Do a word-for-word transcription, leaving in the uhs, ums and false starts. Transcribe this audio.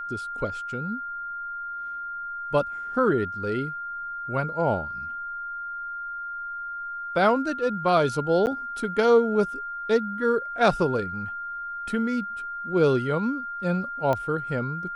this question, but hurriedly went on. Found it advisable to go with Edgar Atheling to meet William and offer him the